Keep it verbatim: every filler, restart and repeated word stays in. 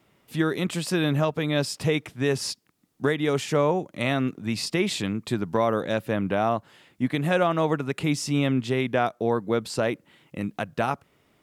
If you're interested in helping us take this radio show and the station to the broader F M dial, you can head on over to the K C M J dot org website and adopt